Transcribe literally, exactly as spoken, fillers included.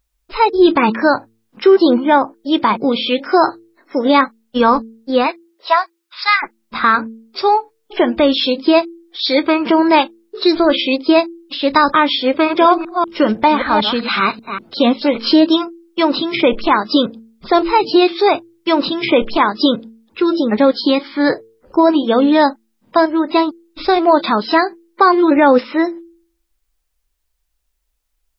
菜一百克，猪颈肉一百五十克。辅料油、盐、姜、蒜、糖、葱。准备时间十分钟内，制作时间十到二十分钟。准备好食材，甜笋切丁，用清水漂净；酸菜切碎，用清水漂净；猪颈肉切丝。锅里油热，放入姜、蒜末炒香，放入肉丝。